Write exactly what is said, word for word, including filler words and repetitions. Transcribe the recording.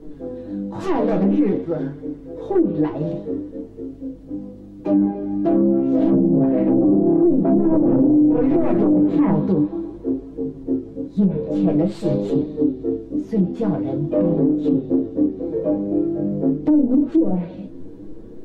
快乐的日子会来临。我若种态度，眼前的事情虽叫人悲戚，但一见